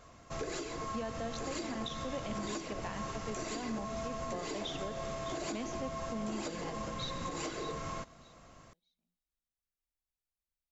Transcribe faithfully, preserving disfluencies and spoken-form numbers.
یادداشت‌های مشهور امروز که بعدها بسیار مخیف واقع شد مثل کونی باید باشیم.